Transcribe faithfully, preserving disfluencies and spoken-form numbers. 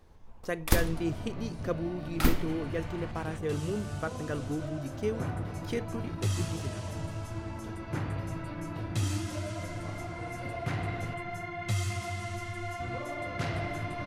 caggal nde heeɗi kabaruji météo yaltine paracel mum batta ngal googuji kewɗi cettuɗi e udditina